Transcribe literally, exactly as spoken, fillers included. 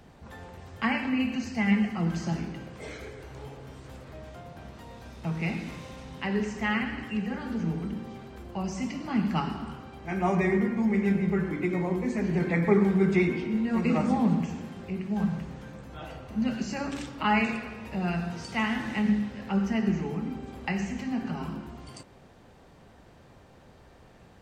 I need to stand outside. Okay? I will stand either on the road or sit in my car. And now there will be two million people tweeting about this and the temple rule will change. No, it won't. It won't. No, so I uh, stand and outside the road. I sit in a car.